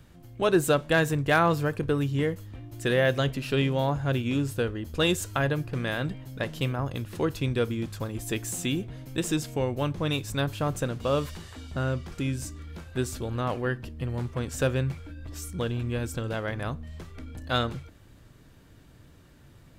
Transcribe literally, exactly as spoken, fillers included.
What is up, guys and gals, Wreckabilly here. Today I'd like to show you all how to use the replace item command that came out in fourteen W twenty-six C. This is for one point eight snapshots and above. Uh, please, this will not work in one point seven, just letting you guys know that right now. Um,